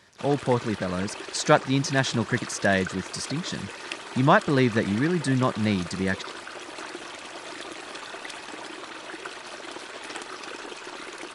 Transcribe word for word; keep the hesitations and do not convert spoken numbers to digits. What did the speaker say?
All Portly fellows strut the international cricket stage with distinction. You might believe that you really do not need to be actually...